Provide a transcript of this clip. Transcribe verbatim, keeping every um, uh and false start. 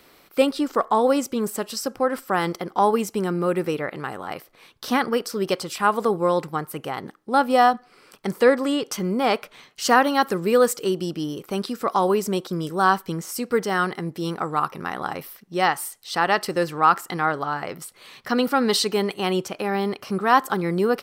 Thank you for always being such a supportive friend and always being a motivator in my life. Can't wait till we get to travel the world once again. Love ya. And thirdly, to Nick, shouting out the realist A B B. Thank you for always making me laugh, being super down, and being a rock in my life. Yes, shout out to those rocks in our lives. Coming from Michigan, Annie to Aaron, congrats on your new account.